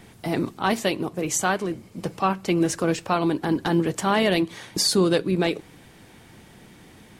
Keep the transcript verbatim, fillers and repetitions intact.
um, I think not very sadly, departing the Scottish Parliament and, and retiring so that we might